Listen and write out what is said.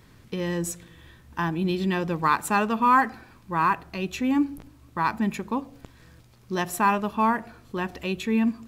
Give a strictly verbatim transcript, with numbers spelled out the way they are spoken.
is um, you need to know the right side of the heart, right atrium, right ventricle, left side of the heart, left atrium,